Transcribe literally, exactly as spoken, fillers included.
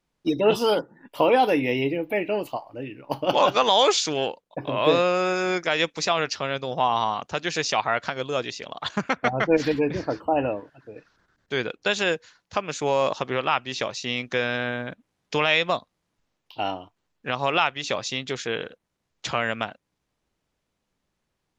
你都是同样的原因，就是被种草了，你知道吗？我个老鼠，对呃，感觉不像是成人动画哈，它就是小孩儿看个乐就行了。啊，对对对，就很快乐嘛，对。对的，但是他们说，好比说蜡笔小新跟哆啦 A 梦，啊，然后蜡笔小新就是成人漫，